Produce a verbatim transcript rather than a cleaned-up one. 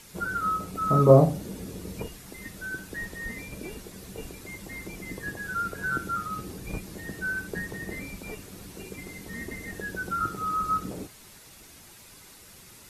삼 번.